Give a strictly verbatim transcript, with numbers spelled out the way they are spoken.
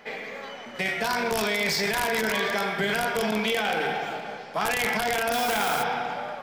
de tango de escenario en el Campeonato Mundial. Pareja ganadora.